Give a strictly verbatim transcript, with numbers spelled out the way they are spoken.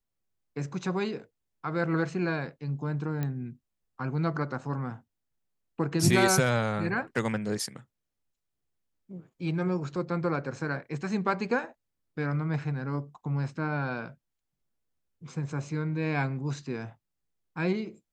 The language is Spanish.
Escucha, voy a ver, a ver si la encuentro en alguna plataforma, porque vi Sí, la esa primera recomendadísima. y no me gustó tanto la tercera. Está simpática, pero no me generó como esta sensación de angustia. Hay